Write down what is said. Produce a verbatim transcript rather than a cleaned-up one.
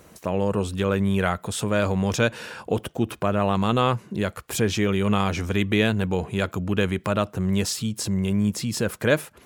stalo rozdělení Rákosového moře, odkud padala mana, jak přežil Jonáš v rybě nebo jak bude vypadat měsíc měnící se v krev.